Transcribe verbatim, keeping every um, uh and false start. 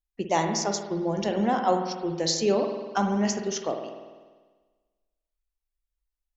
palpitants als pulmons en una auscultació amb un estetoscopi.